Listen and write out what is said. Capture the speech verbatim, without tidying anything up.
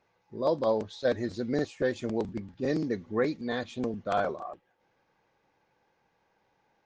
Lobo said his administration will begin the Great National Dialogue.